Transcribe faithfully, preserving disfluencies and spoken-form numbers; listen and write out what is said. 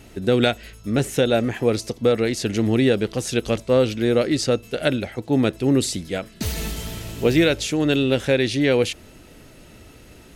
الدولة مثل محور استقبال رئيس الجمهورية بقصر قرطاج لرئيسة الحكومة التونسية. وزيرة الشؤون الخارجية